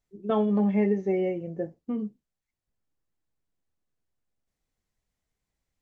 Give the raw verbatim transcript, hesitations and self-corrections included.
Não, não realizei ainda. Hum.